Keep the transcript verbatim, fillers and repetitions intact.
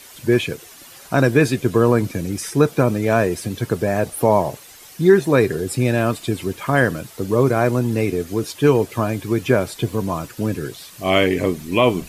Bishop. On a visit to Burlington, he slipped on the ice and took a bad fall. Years later, as he announced his retirement, the Rhode Island native was still trying to adjust to Vermont winters. I have loved